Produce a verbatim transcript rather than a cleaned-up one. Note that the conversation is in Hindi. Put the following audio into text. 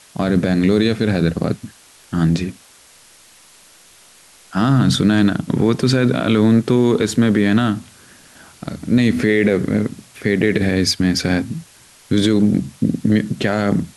और बेंगलोर या फिर हैदराबाद में। हाँ जी। हाँ हाँ सुना है ना, वो तो शायद अलोन तो इसमें भी है ना। अ, नहीं फेड फेडेड है इसमें शायद। जो जो म्यू- क्या